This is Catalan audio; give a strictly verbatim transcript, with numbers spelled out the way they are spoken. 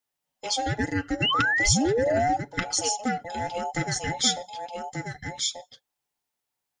Es una barraca de pan que s'ha agarrada de panza Espanya orientada a l'Eixot, orientada a l'Eixot.